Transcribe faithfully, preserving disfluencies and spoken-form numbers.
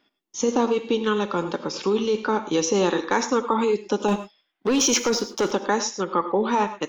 Seda võib pinnale kanda kas rulliga ja seejärel käsnaga hajutada või siis kasutada käsnaga kohe,